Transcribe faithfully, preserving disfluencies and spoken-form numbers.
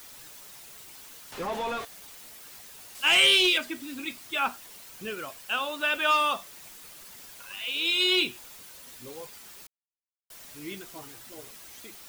Jag har bollen. Nej, jag ska precis rycka. Nu då. Eusebio. Nej. Lås. Nu vinner fan ett slag. Shit.